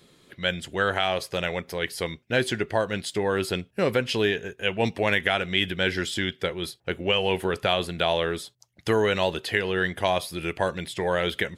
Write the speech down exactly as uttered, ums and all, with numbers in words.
Men's Warehouse. Then I went to like some nicer department stores, and you know, eventually at one point I got a made-to-measure suit that was like well over a thousand dollars. Throw in all the tailoring costs of the department store, I was getting